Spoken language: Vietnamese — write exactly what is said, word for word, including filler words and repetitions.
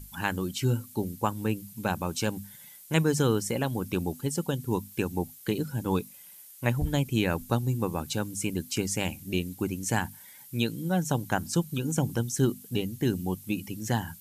Hà Nội trưa cùng Quang Minh và Bảo Trâm. Ngay bây giờ sẽ là một tiểu mục hết sức quen thuộc, tiểu mục Ký ức Hà Nội. Ngày hôm nay thì Quang Minh và Bảo Trâm xin được chia sẻ đến quý thính giả những dòng cảm xúc, những dòng tâm sự đến từ một vị thính giả